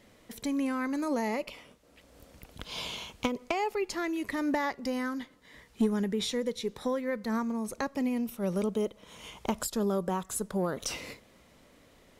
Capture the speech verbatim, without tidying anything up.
Lifting the arm and the leg. And every time you come back down, you want to be sure that you pull your abdominals up and in for a little bit extra low back support.